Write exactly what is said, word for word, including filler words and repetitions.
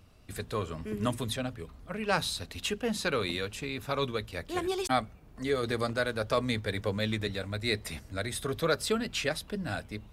Difettoso, mm. non funziona più. Rilassati, ci penserò io, ci farò due chiacchiere. La mia ah, io devo andare da Tommy per i pomelli degli armadietti. La ristrutturazione ci ha spennati.